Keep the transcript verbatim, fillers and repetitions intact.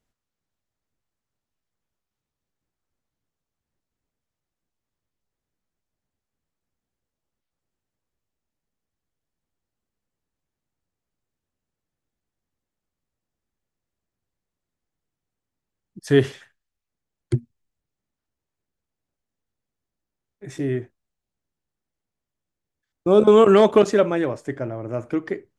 Sí, sí. No, no, no, no conozco si era Maya o Azteca, la verdad. Creo que